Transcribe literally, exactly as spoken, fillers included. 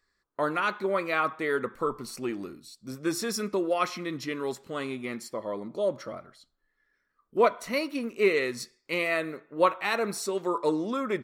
are not going out there to purposely lose. This isn't the Washington Generals playing against the Harlem Globetrotters. What tanking is, and what Adam Silver alluded